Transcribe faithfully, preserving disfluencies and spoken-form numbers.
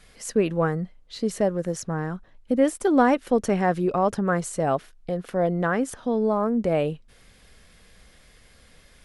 "Sweet one," she said with a smile, "it is delightful to have you all to myself, and for a nice whole long day."